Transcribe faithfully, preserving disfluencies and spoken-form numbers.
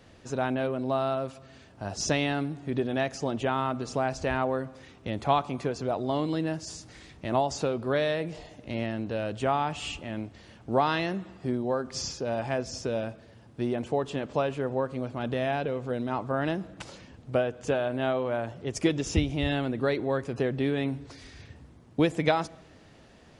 that I know and love. Uh, Sam, who did an excellent job this last hour in talking to us about loneliness. And also Greg and uh, Josh and Ryan, who works, uh, has uh, the unfortunate pleasure of working with my dad over in Mount Vernon. But uh, no, uh, it's good to see him and the great work that they're doing with the gospel.